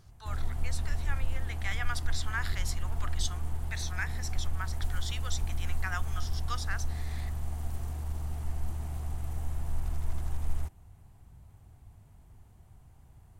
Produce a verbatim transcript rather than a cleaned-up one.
por eso que decía Miguel de que haya más personajes y luego porque son personajes que son más explosivos y que tienen cada uno sus cosas.